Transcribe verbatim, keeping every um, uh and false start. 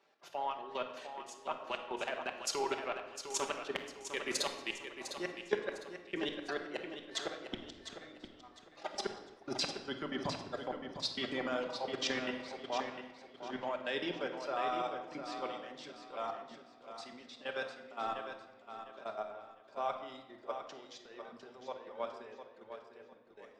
final and it's done like all that that sort of so much to get this stuff this get this stuff too many too many there could be possibly could be possibly demo opportunities we might need him, but uh, I think Scotty mentioned obviously Mitch Nevitt, Clarkey, you've got George Stevens, there's a lot of guys there.